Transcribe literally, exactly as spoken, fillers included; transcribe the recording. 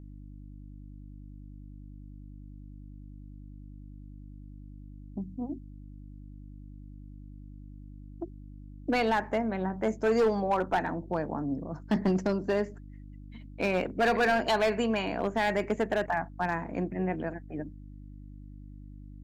Ujú. Me late, me late. Estoy de humor para un juego, amigo. Entonces, eh, pero, pero, a ver, dime, o sea, ¿de qué se trata para entenderle rápido?